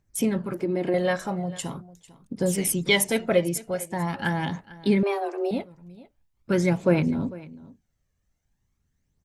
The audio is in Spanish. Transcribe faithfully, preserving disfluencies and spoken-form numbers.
sino porque me relaja mucho. Entonces, si ya estoy predispuesta a irme a dormir, pues ya fue, ¿no?